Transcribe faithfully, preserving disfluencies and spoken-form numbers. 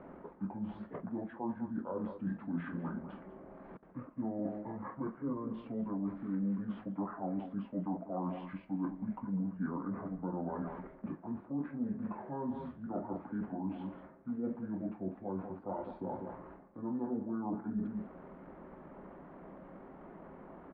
because they'll charge you the out-of-state tuition rate. No, uh, my parents sold everything. They sold their house, they sold their cars just so that we could move here and have a better life. And unfortunately, because you don't have papers, you won't be able to apply for FAFSA. And I'm not aware of any